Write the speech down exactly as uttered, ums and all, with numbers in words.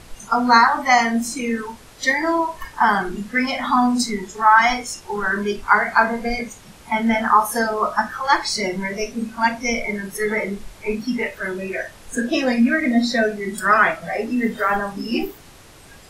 allow them to journal, um, bring it home to draw it or make art out of it, and then also a collection where they can collect it and observe it and, and keep it for later. So Kayla, you were going to show your drawing, right? You had drawn a leaf.